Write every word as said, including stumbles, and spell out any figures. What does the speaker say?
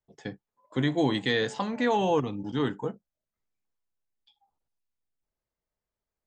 같아. 그리고 이게 삼 개월은 무료일걸?